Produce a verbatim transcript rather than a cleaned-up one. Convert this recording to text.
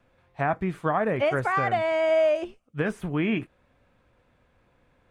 Happy Friday, it's Kristen. It's Friday. This week,